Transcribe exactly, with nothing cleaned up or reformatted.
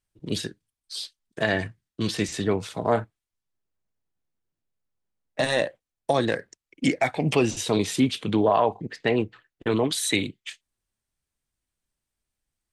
Não sei, é, não sei se você já ouviu falar. É, olha, e a composição em si, tipo, do álcool que tem, eu não sei.